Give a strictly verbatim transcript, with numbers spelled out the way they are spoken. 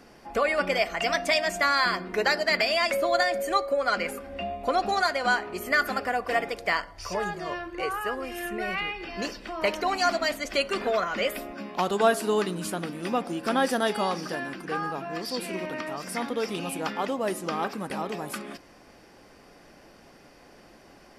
というわけで始まっちゃいました、グダグダ恋愛相談室のコーナーです。このコーナーではリスナー様から送られてきた恋の エスオーエス メールに適当にアドバイスしていくコーナーです。アドバイス通りにしたのにうまくいかないじゃないかみたいなクレームが放送することにたくさん届いていますが、アドバイスはあくまでアドバイス。